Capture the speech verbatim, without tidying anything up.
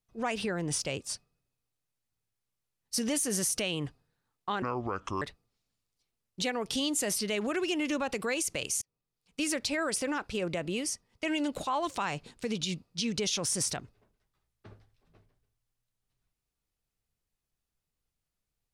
right here in the States. So this is a stain on our record. General Keane says today, what are we going to do about the gray space? These are terrorists. They're not P O Ws. They don't even qualify for the ju- judicial system.